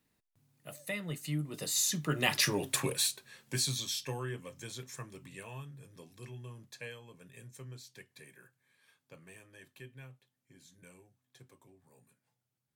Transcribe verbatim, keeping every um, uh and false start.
A family feud with a supernatural twist. This is a story of a visit from the beyond and the little-known tale of an infamous dictator. The man they've kidnapped is no typical Roman.